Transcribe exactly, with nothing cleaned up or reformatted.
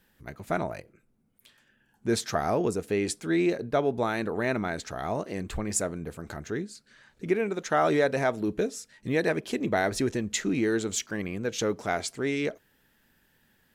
mycophenolate. This trial was a phase three double-blind randomized trial in twenty-seven different countries. To get into the trial, you had to have lupus, and you had to have a kidney biopsy within two years of screening that showed class three.